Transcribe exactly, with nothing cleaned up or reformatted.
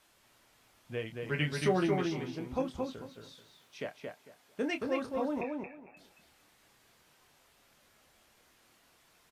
They, they reduce, reduce sorting, sorting machines and postal service. Check. Check. Then they close polling.